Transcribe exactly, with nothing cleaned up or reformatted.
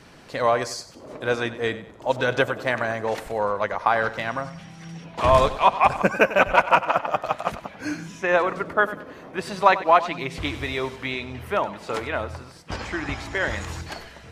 Well, I guess it has a, a, a different camera angle for like a higher camera. Oh, look. Oh. See, that would have been perfect. This is like watching a skate video being filmed, so, you know, this is true to the experience.